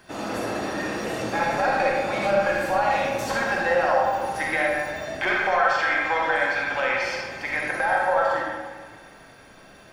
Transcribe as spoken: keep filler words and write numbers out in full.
At Epic, we have been fighting tooth and nail to get good forestry programs in place, to get the bad forestry